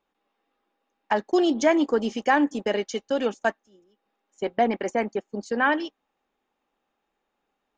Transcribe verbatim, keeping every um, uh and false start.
Alcuni geni codificanti per recettori olfattivi, sebbene presenti e funzionali,